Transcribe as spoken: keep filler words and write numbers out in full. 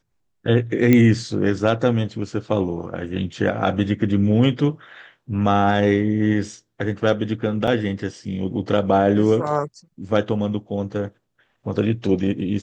É, é isso, exatamente o que você falou. A gente abdica de muito, mas a gente vai abdicando da gente, assim. O, o trabalho Exato. vai tomando conta, conta de tudo. E,